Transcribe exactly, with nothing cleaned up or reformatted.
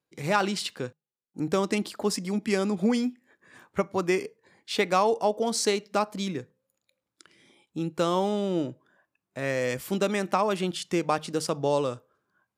realística. Então eu tenho que conseguir um piano ruim para poder chegar ao, ao conceito da trilha. Então, é fundamental a gente ter batido essa bola